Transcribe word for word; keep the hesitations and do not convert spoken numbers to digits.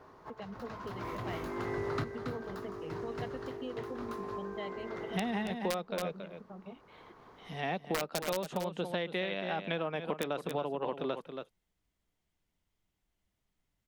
আমি সমুদ্র দেখতে পাই। কিছু হোটেল থেকে। কলকাতাতে কি এরকম কোন জায়গায় হোটেল আছে হ্যাঁ, হ্যাঁ, যেখানে কুয়াকা সমুদ্র দেখতে পাবো? হ্যাঁ, কুয়াকাটাও সমুদ্র সাইডে আপনার অনেক হোটেল আছে, বড়, বড় হোটেল আছে।